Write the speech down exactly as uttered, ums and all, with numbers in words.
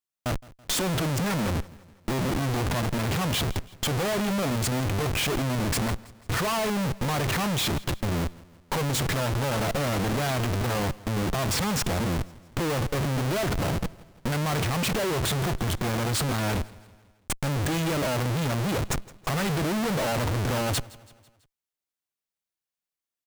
som tog hem i det fallet Marek Hamsik, så var det ju många som gick bort sig i liksom att prime Marek Hamsik kommer såklart vara övervärdigt bra i allsvenskan på ett individuellt plan. Men Marek Hamsik är ju också en fotbollsspelare som är en del av en helhet. Han är ju beroende av att bli bra